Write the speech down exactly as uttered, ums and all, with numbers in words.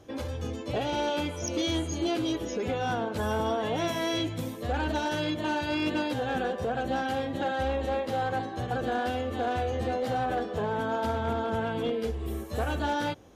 It's песня не цыгана, эй, дай дай дай дай дай дай дай дай дай дай дай дай дай дай дай дай.